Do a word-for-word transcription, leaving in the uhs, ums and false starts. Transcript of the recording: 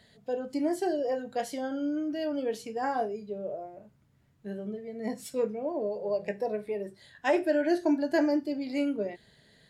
pero tienes educación de universidad, y yo, uh, ¿de dónde viene eso, no? O, ¿o a qué te refieres? Ay, pero eres completamente bilingüe.